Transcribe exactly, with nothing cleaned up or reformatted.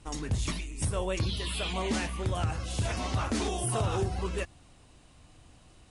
So ain't just a malafala. So over